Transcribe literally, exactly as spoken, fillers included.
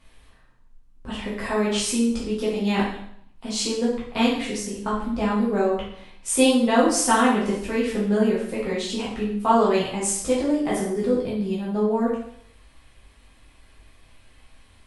But her courage seemed to be giving out, as she looked anxiously up and down the road, seeing no sign of the three familiar figures she had been following as steadily as a little Indian on the ward.